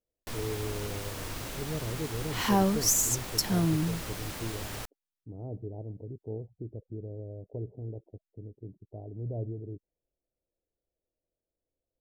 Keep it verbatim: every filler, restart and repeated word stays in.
House tone. Ma girare un po' di posti, capire quali sono le attrazioni principali. Mi dai due dritti?